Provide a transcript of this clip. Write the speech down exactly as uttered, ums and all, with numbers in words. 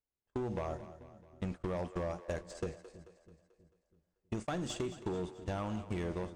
Toolbar in CorelDRAW X six. You'll find the shape tools down here. Those